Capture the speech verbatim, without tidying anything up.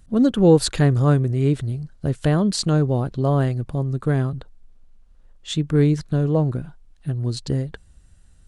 When the dwarfs came home in the evening, they found Snow White lying upon the ground. She breathed no longer and was dead.